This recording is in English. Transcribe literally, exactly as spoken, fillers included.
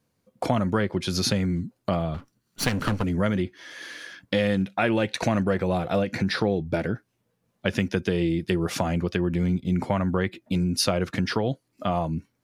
Quantum Break, which is the same uh, same company, Remedy. And I liked Quantum Break a lot. I like Control better. I think that they they refined what they were doing in Quantum Break inside of Control. Um,